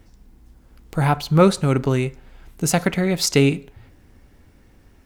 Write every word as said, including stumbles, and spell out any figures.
Perhaps most notably, the Secretary of State